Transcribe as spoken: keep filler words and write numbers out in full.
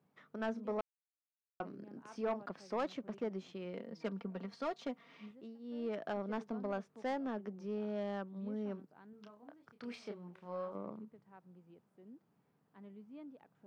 У нас была съемка в Сочи, последующие съемки были в Сочи, и у нас там была сцена, где мы тусим в